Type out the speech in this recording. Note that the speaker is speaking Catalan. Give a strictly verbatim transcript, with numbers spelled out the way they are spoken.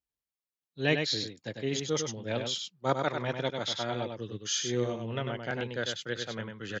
L'èxit d'aquells dos models va permetre passar a la producció amb una mecànica expressament projectada